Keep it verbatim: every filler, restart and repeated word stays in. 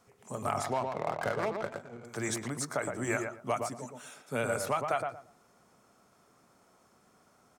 Ona slova prvaka Európe, tri Splitska i dvije, dva, dva svata,